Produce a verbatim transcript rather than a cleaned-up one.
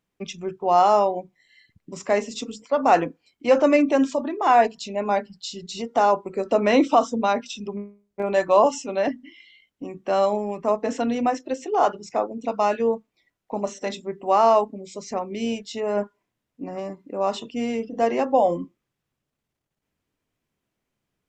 virtual, buscar esse tipo de trabalho. E eu também entendo sobre marketing, né? Marketing digital, porque eu também faço marketing do meu negócio, né? Então, eu estava pensando em ir mais para esse lado, buscar algum trabalho como assistente virtual, como social media, né? Eu acho que, que daria bom.